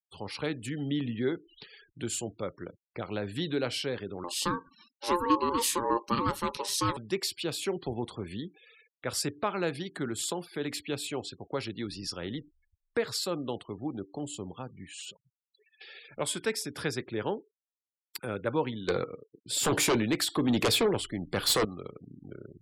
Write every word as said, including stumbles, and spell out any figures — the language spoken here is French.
trancherait du milieu de son peuple, car la vie de la chair est dans le sang. Je vous l'ai donné sur l'autel afin qu'il serve d'expiation pour votre vie, car c'est par la vie que le sang fait l'expiation. C'est pourquoi j'ai dit aux Israélites, personne d'entre vous ne consommera du sang. Alors ce texte est très éclairant. Euh, d'abord, il euh, sanctionne une excommunication lorsqu'une personne euh,